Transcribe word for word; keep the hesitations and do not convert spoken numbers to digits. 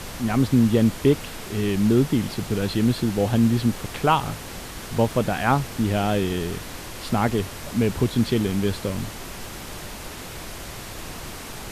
nærmest en Jan Bæk øh, meddelelse på deres hjemmeside, hvor han ligesom forklarer, hvorfor der er de her øh, snakke med potentielle investorer.